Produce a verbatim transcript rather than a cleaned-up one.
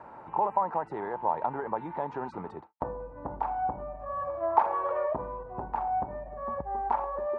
Qualifying criteria apply. Underwritten by U K Insurance Limited.